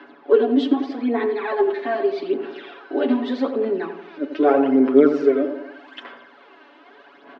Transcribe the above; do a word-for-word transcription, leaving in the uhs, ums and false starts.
وإنهم مش مفصولين عن العالم الخارجي وإنهم جزء منا. طلعنا من غزة